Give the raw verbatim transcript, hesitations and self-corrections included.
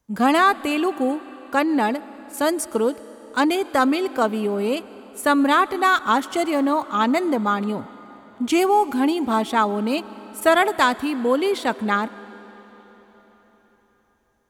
ઘણા તેલુગુ, કન્નડ, સંસ્કૃત અને તમિલ કવિઓએ સમ્રાટના આશ્ચર્યનો આનંદ માણ્યો, જેઓ ઘણી ભાષાઓને સરળતાથી બોલી શકનાર